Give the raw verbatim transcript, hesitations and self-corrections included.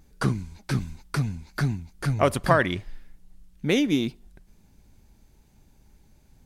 Oh, it's a party. Maybe.